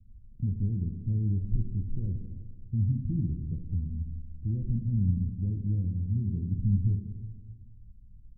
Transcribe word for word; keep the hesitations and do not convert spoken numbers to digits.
Smith Oldwick fired his pistol twice, and he too was struck down, the weapon entering his right leg midway between hips.